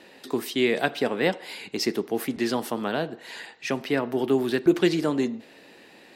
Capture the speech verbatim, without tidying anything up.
Escoffier à Pierrevert, et c'est au profit des enfants malades. Jean-Pierre Bourdeau, vous êtes le président des